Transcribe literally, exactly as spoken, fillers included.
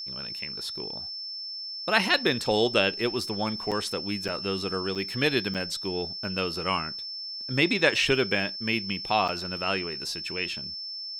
when it came to school. But I had been told that it was the one course that weeds out those that are really committed to med school and those that aren't. Maybe that should have been made me pause and evaluate the situation.